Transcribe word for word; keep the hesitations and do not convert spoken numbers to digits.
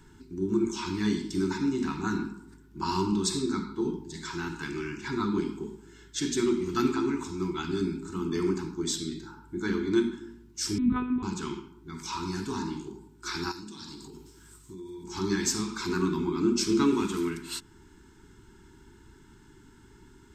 몸은 광야에 있기는 합니다만 마음도 생각도 이제 가나안 땅을 향하고 있고 실제로 요단강을 건너가는 그런 내용을 담고 있습니다. 그러니까 여기는 중간 과정, 그러니까 광야도 아니고 가나안도 아니고 그 광야에서 가나안으로 넘어가는 중간 과정을